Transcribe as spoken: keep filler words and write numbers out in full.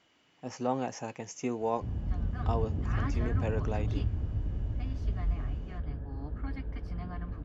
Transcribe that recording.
As long as I can still walk, I will continue paragliding. 회의 시간에 아이디어 내고 프로젝트 진행하는